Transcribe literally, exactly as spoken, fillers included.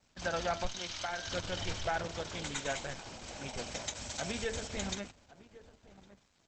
दरवाजा आपस में एक्सपायर कर करके एक्सपायर होकर के मिल जाता है, नहीं चलता। अभी दे सकते हैं हमें